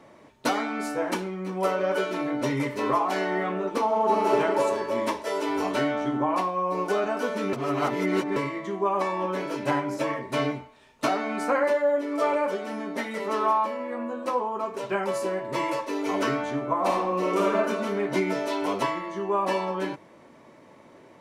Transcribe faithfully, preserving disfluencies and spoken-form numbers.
Stand whatever you may be, for I am the Lord of the dance. I'll lead you all, whatever you may be, I'll lead you all in the dance. Stand whatever you may be, for I am the Lord of the dance. I'll lead you all, whatever you may be, I'll lead you all in